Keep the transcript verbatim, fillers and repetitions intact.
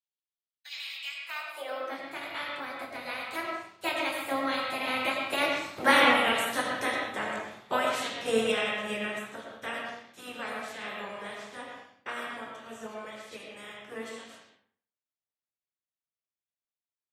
Kívánságom lesz, álmodhozom mesél nélkül.